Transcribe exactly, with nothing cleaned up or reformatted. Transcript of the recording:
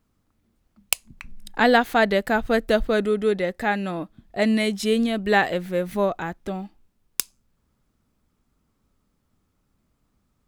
Alafa ɖeka ƒe teƒeɖoɖo ɖeka nɔ enedzie nye blaeve vɔ atɔ̃.